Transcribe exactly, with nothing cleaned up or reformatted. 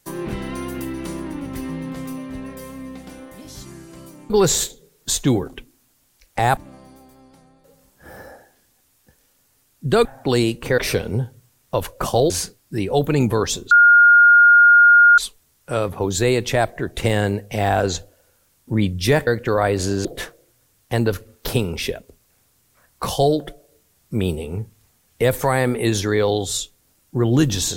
Douglas Stewart. App. Douglas Carson of cults, the opening verses of Hosea chapter ten as reject characterizes and of kingship. Cult meaning Ephraim, Israel's religious